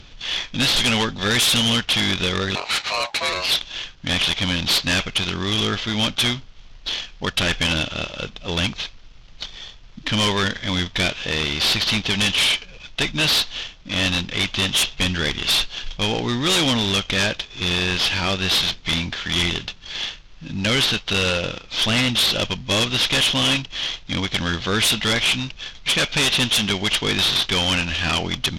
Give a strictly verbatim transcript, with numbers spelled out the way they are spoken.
And this is going to work very similar to the regular case. We actually come in and snap it to the ruler if we want to, or type in a, a, a length. Come over and we've got a sixteenth of an inch thickness and an eighth inch bend radius. But what we really want to look at is how this is being created. Notice that the flange is up above the sketch line. You know, we can reverse the direction. We just got to pay attention to which way this is going and how we dimension